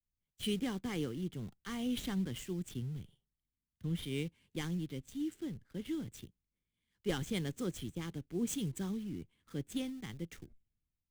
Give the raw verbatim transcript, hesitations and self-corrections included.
曲调带有一种哀伤的抒情美，同时洋溢着激愤和热情，表现了作曲家的不幸遭遇和艰难的处。